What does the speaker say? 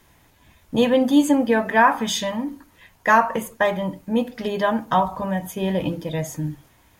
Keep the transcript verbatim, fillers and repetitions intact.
Neben diesem geographischen gab es bei den Mitgliedern auch kommerzielle Interessen.